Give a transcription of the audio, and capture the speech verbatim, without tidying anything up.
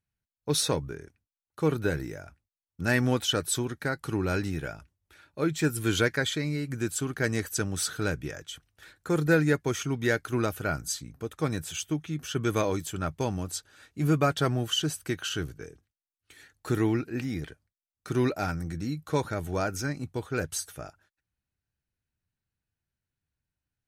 Osoby. Cordelia, najmłodsza córka króla Lira. Ojciec wyrzeka się jej, gdy córka nie chce mu schlebiać. Cordelia poślubia króla Francji. Pod koniec sztuki przybywa ojcu na pomoc i wybacza mu wszystkie krzywdy. Król Lir. Król Anglii kocha władzę i pochlebstwa.